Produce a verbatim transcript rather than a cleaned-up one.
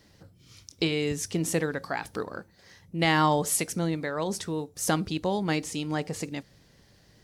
is considered a craft brewer. Now, six million barrels to some people might seem like a significant